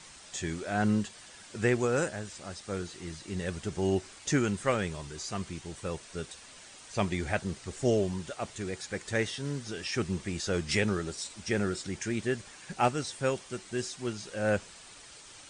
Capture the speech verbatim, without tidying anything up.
to, and there were, as I suppose is inevitable, to and froing on this. Some people felt that somebody who hadn't performed up to expectations shouldn't be so generous, generously treated. Others felt that this was uh,